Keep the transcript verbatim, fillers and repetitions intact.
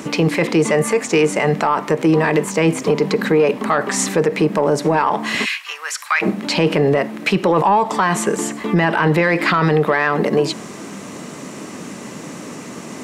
nineteen fifties and sixties and thought that the United States needed to create parks for the people as well. He was quite taken that people of all classes met on very common ground in these